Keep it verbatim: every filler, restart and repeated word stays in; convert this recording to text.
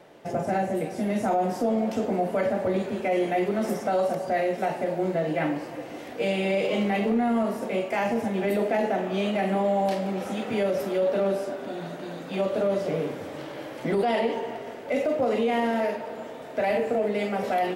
Las pasadas elecciones avanzó mucho como fuerza política y en algunos estados hasta es la segunda, digamos. Eh, en algunos eh, casos a nivel local también ganó municipios y otros, y, y, y otros eh, lugares. Esto podría traer problemas para el